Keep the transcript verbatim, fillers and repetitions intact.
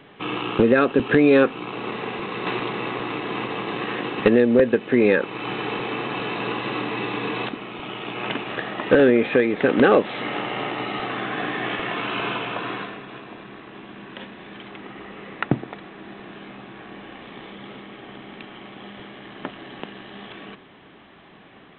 without the preamp, and then with the preamp. Let me show you something else.